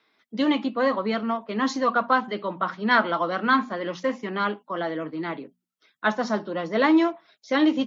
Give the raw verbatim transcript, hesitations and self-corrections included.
de un equipo de gobierno que no ha sido capaz de compaginar la gobernanza de lo excepcional con la del ordinario. A estas alturas del año se han licitado